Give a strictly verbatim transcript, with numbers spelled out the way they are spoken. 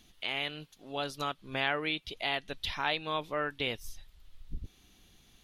and was not married at the time of her death.